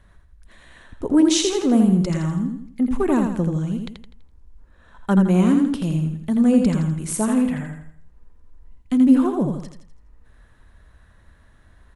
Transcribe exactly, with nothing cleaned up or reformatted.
But when she had lain down and put out the light, a man came and lay down beside her. And behold,